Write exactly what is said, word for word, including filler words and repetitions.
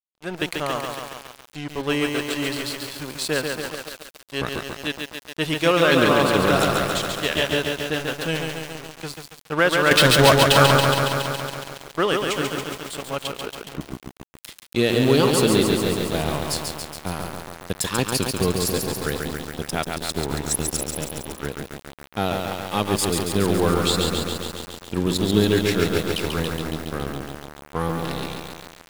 Then they come. Do you believe that Jesus is who he says he was? Did, did, did, did he go to that tomb? Yeah, did, did, in the tomb? Because the resurrection is what determines really the truth so much of it. Yeah, and we also need to think about uh, the types of books that were written, the types of stories that were written. Uh, obviously, there were some, there was literature that was written from, from